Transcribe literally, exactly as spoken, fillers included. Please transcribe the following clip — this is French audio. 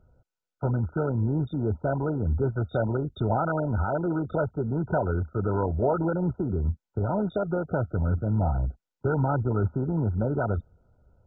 From ensuring easy assembly and disassembly to honoring highly requested new colors for their award-winning seating, they always have their customers in mind. Their modular seating is made out of